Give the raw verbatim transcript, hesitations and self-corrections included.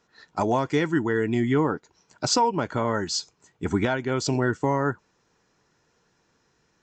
I walk everywhere in New York. I sold my cars. If we gotta go somewhere far,